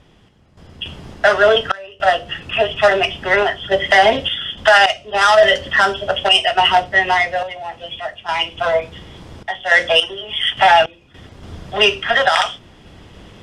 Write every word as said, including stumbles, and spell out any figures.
a really great like postpartum experience with Finn. But now that it's come to the point that my husband and I really want to start trying for a third baby, um, we put it off